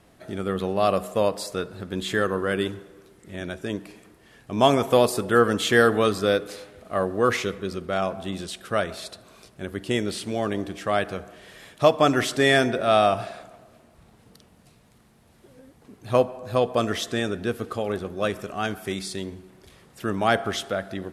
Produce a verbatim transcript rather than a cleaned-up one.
You know, there was a lot of thoughts that have been shared already, and I think among the thoughts that Dervin shared was that our worship is about Jesus Christ. And if we came this morning to try to help understand, uh, help help understand the difficulties of life that I'm facing through my perspective, we're